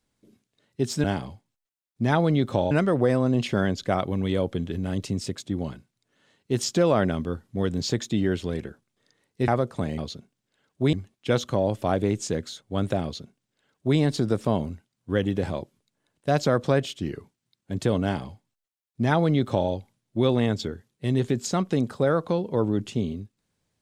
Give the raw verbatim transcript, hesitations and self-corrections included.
It's the now. Now when you call, the number Whalen Insurance got when we opened in nineteen sixty-one. It's still our number more than sixty years later. If you have a claim, we just call five eight six, one thousand. We answer the phone, ready to help. That's our pledge to you. Until now. Now when you call, we'll answer, and if it's something clerical or routine,